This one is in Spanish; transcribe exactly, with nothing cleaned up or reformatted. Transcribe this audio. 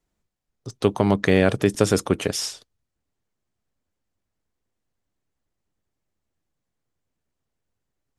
¿Tú como que artistas escuchas?